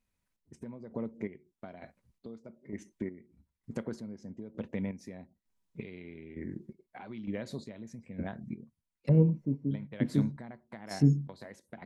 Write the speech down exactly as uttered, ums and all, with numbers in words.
estemos de acuerdo que para toda esta, este, esta cuestión de sentido de pertenencia, eh, habilidades sociales en general, digo, eh, sí, sí, la interacción sí, cara a cara, sí. O sea, es